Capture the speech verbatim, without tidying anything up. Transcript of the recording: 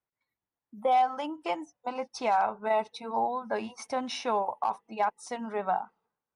There Lincoln's militia were to hold the eastern shore of the Hudson River.